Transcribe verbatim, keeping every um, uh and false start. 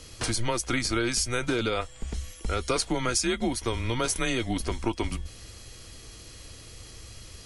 Vismaz trīs reizes nedēļā. Tas, ko mēs iegūstam, nu mēs neiegūstam, protams,